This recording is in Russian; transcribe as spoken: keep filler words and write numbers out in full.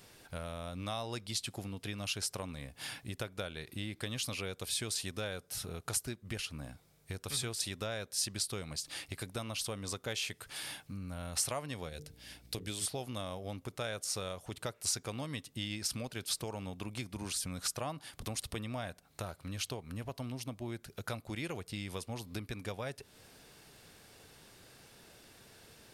на логистику внутри нашей страны и так далее. И, конечно же, это все съедает косты бешеные. Это все съедает себестоимость. И когда наш с вами заказчик сравнивает, то, безусловно, он пытается хоть как-то сэкономить и смотрит в сторону других дружественных стран, потому что понимает, так, мне что, мне потом нужно будет конкурировать и, возможно, демпинговать